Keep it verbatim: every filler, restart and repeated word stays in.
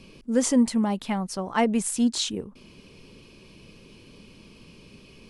Listen to my counsel, I beseech you.